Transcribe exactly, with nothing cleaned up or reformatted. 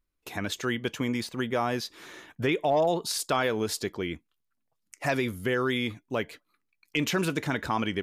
chemistry between these three guys. They all stylistically have a very, like, in terms of the kind of comedy they